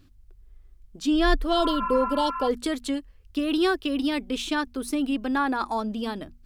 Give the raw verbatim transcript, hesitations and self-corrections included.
जि'यां थुआढ़े डोगरा कल्चर च केह्ड़ियां केह्ड़ियां डिशां तुसेंगी बनाना औंदियां न